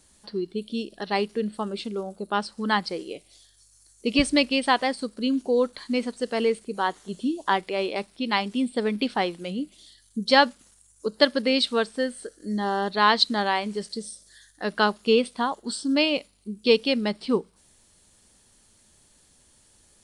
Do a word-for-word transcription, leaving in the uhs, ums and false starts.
हुई थी कि राइट टू इन्फॉर्मेशन लोगों के पास होना चाहिए। देखिए इसमें केस आता है, सुप्रीम कोर्ट ने सबसे पहले इसकी बात की थी आरटीआई एक्ट की नाइनटीन सेवेंटी फाइव में ही, जब उत्तर प्रदेश वर्सेस राज नारायण जस्टिस का केस था। उसमें के के मैथ्यू